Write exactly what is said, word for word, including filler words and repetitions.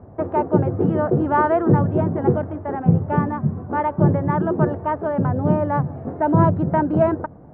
que ha cometido, y va a haber una audiencia en la Corte Interamericana para condenarlo por el caso de Manuela. Estamos aquí también